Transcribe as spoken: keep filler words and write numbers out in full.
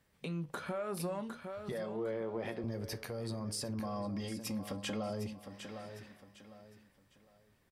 In Curzon? Yeah, we're, we're heading over to Curzon Cinema on the eighteenth of July.